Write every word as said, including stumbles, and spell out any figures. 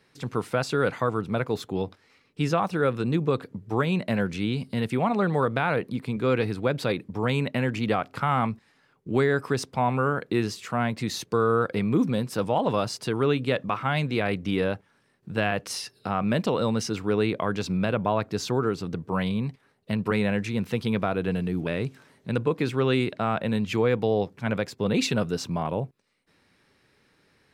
professor at Harvard's Medical School. He's author of the new book, Brain Energy. And if you want to learn more about it, you can go to his website, brain energy dot com, where Chris Palmer is trying to spur a movement of all of us to really get behind the idea that uh, mental illnesses really are just metabolic disorders of the brain and brain energy, and thinking about it in a new way. And the book is really uh, an enjoyable kind of explanation of this model.